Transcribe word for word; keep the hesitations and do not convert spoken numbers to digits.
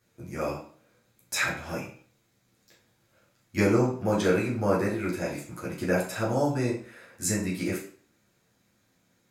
یا تنهایی. یالو ماجرای مادری رو تعریف میکنه که در تمام زندگی